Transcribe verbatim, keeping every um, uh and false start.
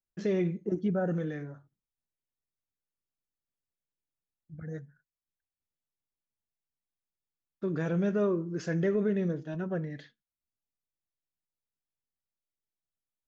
से एक, एक ही बार मिलेगा। बड़े। तो घर में तो संडे को भी नहीं मिलता है ना पनीर।